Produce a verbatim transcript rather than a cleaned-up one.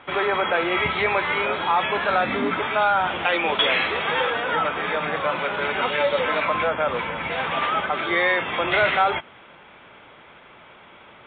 तो ये बताइए कि ये मशीन आपको चलाते हुए कितना टाइम हो गया है? ये मशीन का मुझे काम करते हुए पंद्रह साल हो गया। अब ये पंद्रह साल